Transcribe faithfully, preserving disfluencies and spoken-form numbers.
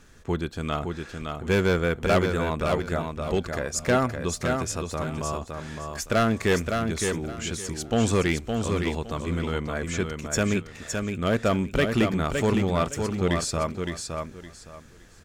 Pôjdete na, pôjdete na w w w bodka pravidelná dávka bodka es ka, dostanete sa tam, tam k stránke, stránke, kde sú všetci sponzori, sponzori, dlho tam vymenujeme aj všetky ceny. No je tam preklik na formulár, ktorý sa